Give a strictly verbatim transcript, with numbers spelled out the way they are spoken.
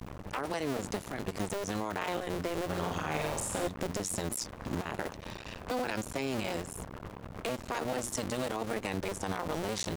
our wedding was different because it was in Rhode Island, they live in Ohio, so the distance mattered. But what I'm saying is, if I was to do it over again based on our relationship,